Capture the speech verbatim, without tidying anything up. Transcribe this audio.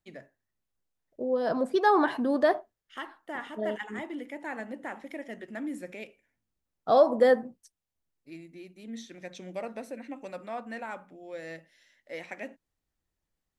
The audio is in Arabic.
ده. ومفيدة ومحدودة. حتى حتى الالعاب اللي كانت على النت على فكره كانت بتنمي الذكاء. اه بجد. دي دي دي مش ما كانتش مجرد بس ان احنا كنا بنقعد نلعب وحاجات